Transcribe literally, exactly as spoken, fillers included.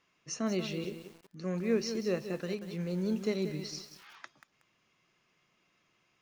Saint-Léger, dont lui aussi de la fabrique du Ménil terribus.